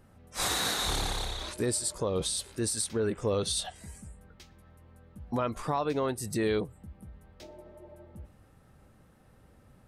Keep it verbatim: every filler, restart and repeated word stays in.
This is close. This is really close. What I'm probably going to do